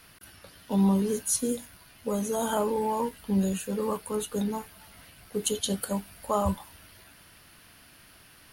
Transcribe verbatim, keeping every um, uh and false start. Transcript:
umushyitsi wa zahabu wo mwijuru wakozwe no guceceka kwabo